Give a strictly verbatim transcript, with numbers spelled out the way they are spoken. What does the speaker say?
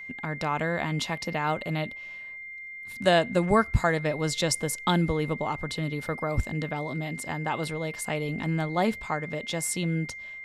our daughter and checked it out, and it the the work part of it was just this unbelievable opportunity for growth and development, and that was really exciting. And the life part of it just seemed